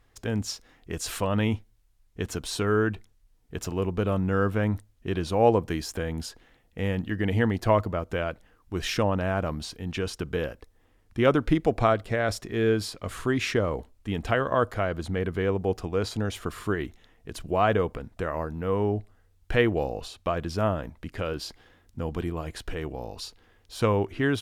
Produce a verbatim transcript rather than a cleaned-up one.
It's funny. It's absurd. It's a little bit unnerving. It is all of these things. And you're going to hear me talk about that with Sean Adams in just a bit. The Other People podcast is a free show. The entire archive is made available to listeners for free. It's wide open. There are no paywalls by design because nobody likes paywalls. So here's